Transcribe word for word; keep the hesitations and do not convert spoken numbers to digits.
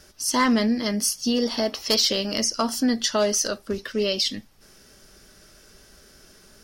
Salmon and steelhead fishing is often a choice of recreation.